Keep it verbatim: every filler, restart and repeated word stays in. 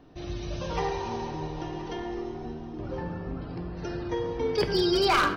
这第一啊。